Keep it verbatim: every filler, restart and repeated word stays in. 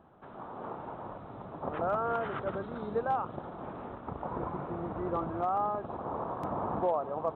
Voilà, le Kabali il est là. Le petit Tunisie dans le nuage. Bon allez, on va